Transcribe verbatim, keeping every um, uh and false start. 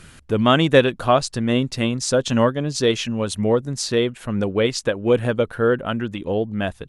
The money that it cost to maintain such an organization was more than saved from the waste that would have occurred under the old method.